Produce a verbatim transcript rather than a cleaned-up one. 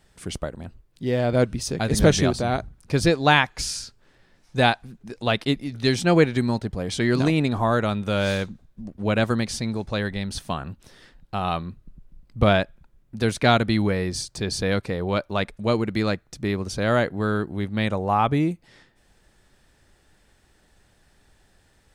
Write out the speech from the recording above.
for Spider-Man. Yeah, that would be sick, especially with awesome. that. Because it lacks that, like, it, it, there's no way to do multiplayer. So you're no. leaning hard on the whatever makes single-player games fun. Um, but there's got to be ways to say, okay, what like what would it be like to be able to say, all right, we're we've made a lobby.